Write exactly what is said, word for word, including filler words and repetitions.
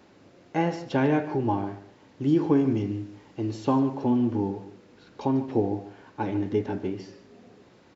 S Jayakumar Lee Huei Min and Song Koon Poh are in the database